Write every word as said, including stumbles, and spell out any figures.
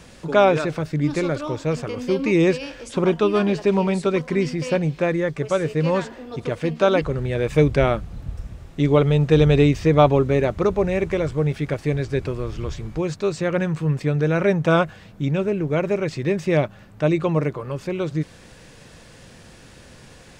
Cada vez se faciliten las cosas a los ceutíes, sobre todo en este momento de crisis sanitaria que padecemos y que afecta a la economía de Ceuta. Igualmente, el Emereize va a volver a proponer que las bonificaciones de todos los impuestos se hagan en función de la renta y no del lugar de residencia, tal y como reconocen los